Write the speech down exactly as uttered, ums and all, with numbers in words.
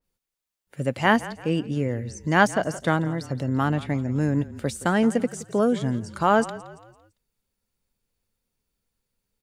For the past eight years, NASA astronomers have been monitoring the moon for signs of explosions caused